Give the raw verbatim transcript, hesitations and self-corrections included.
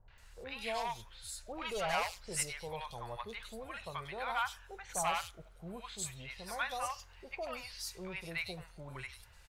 Os jogos. O ideal seria colocar uma petúnia para melhorar, mas claro, o custo disso é mais alto e com isso eu entrei com o cooler